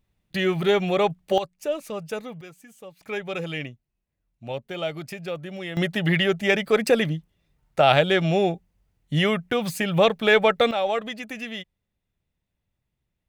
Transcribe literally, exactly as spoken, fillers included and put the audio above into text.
ଟ୍ୟୁବ୍‌ରେ ମୋର ପଚାଶ ହଜାରରୁ ବେଶି ସବସ୍କ୍ରାଇବର ହେଲେଣି । ମତେ ଲାଗୁଛି ଯଦି ମୁଁ ଏମିତି ଭିଡିଓ ତିଆରି କରିଚାଲିବି, ତା'ହେଲେ ମୁଁ "YouTube silver play button" award ବି ଜିତିଯିବି ।